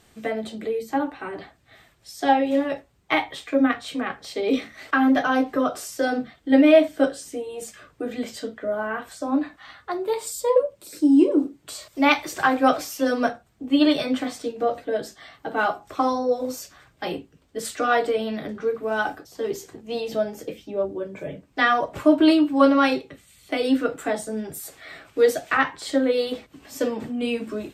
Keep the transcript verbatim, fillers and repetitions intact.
Benetton Blue salad pad. So, you know, extra matchy matchy. And I got some Lemire footsies with little giraffes on, and they're so cute. Next I got some really interesting booklets about poles, like the striding and grid work. So it's these ones if you are wondering. Now, probably one of my favourite presents was actually some new